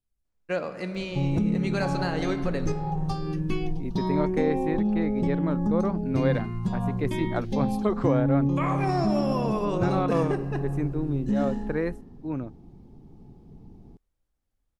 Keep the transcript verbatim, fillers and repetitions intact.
Pero en mi, en mi corazonada, yo voy por él. Y te tengo que decir que Guillermo del Toro no era. Así que sí, Alfonso Cuarón. ¡Vamos! No, me siento humillado. tres uno.